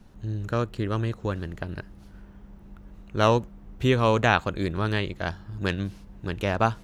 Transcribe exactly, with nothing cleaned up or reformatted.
อืมก็คิดว่าไม่ควรเหมือนกันอะแล้วพี่เขาด่าคนอื่นว่าไงอีกอะเหมือนเหมือนแกปะ